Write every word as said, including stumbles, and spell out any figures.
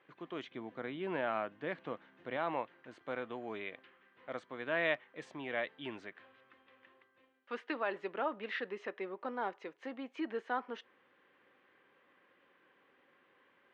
куточків України, а дехто прямо з передової, розповідає Есміра Інзик. Фестиваль зібрав більше десяти виконавців. Це бійці десантно